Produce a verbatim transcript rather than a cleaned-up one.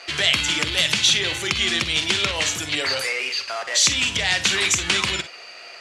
Back to your left, chill, forget it, man, you lost the mirror. She got drinks and nigga with